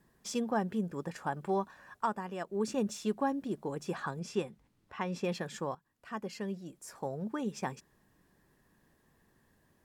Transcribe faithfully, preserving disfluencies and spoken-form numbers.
新冠病毒的传播，澳大利亚无限期关闭国际航线。潘先生说，他的生意从未像